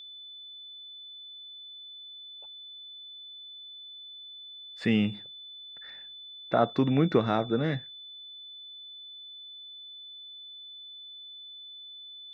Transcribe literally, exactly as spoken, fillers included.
Sim, tá tudo muito rápido, né?